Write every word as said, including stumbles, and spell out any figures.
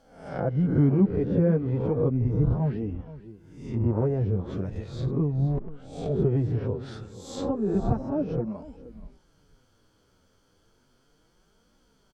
a dit que nous, chrétiens, nous étions comme des étrangers et des voyageurs sur la terre. Est-ce que vous concevez ces choses? Comme des passages seulement.